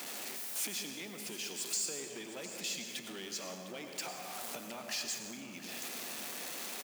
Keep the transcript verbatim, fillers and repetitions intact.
Fish and game officials say they like the sheep to graze on white top, a noxious weed.